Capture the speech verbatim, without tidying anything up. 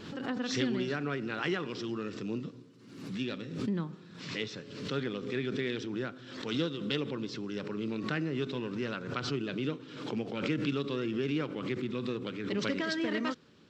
atracciones. Seguridad no hay nada. ¿Hay algo seguro en este mundo? Dígame. No. Esa. Entonces, que lo quiere que yo tenga seguridad. Pues yo velo por mi seguridad, por mi montaña, yo todos los días la repaso y la miro como cualquier piloto de Iberia o cualquier piloto de cualquier Pero compañía. Usted cada día repasa